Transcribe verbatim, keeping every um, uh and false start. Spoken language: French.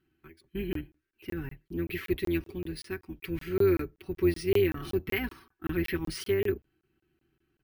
par exemple. Mmh. C'est vrai. Donc il faut tenir compte de ça quand on veut euh, proposer un repère, un référentiel